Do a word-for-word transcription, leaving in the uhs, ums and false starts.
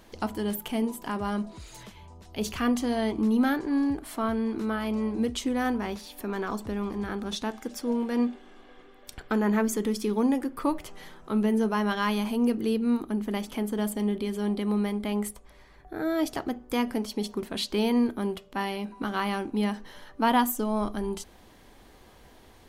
ob du das kennst, aber ich kannte niemanden von meinen Mitschülern, weil ich für meine Ausbildung in eine andere Stadt gezogen bin. Und dann habe ich so durch die Runde geguckt und bin so bei Mariah hängen geblieben. Und vielleicht kennst du das, wenn du dir so in dem Moment denkst, ah, ich glaube, mit der könnte ich mich gut verstehen. Und bei Mariah und mir war das so. Und